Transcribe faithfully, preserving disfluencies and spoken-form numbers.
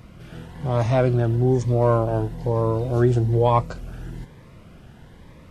uh, having them move more or, or, or even walk.